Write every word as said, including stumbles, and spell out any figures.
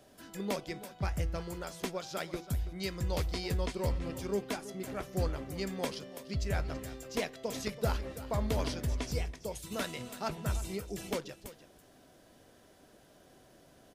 многим, поэтому нас уважают немногие. Но дрогнуть рука с микрофоном не может, ведь рядом те, кто всегда поможет, те, кто с нами, от нас не уходят.